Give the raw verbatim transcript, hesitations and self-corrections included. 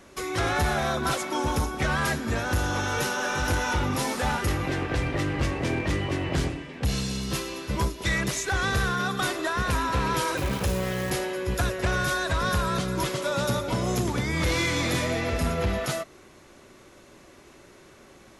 Emas bukannya mudah, mungkin selamanya takkan aku temui.